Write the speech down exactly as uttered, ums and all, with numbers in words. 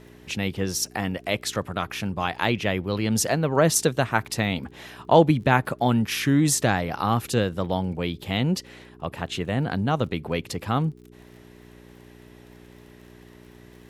Acres and extra production by A J Williams and the rest of the Hack team. I'll be back on Tuesday after the long weekend. I'll catch you then. Another big week to come.